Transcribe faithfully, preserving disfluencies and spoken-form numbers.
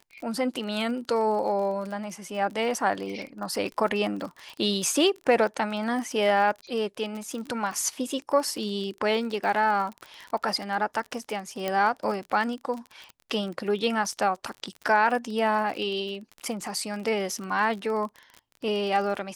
un sentimiento o la necesidad de salir, no sé, corriendo. Y sí, pero también la ansiedad eh, tiene síntomas físicos y pueden llegar a ocasionar ataques de ansiedad o de pánico que incluyen hasta taquicardia, eh, sensación de desmayo, eh, adormecimiento